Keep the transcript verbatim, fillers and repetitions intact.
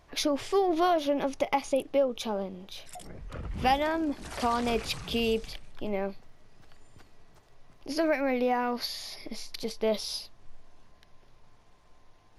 actual full version of the S eight build challenge. Venom, Carnage, Cubed, you know. There's nothing really else, it's just this.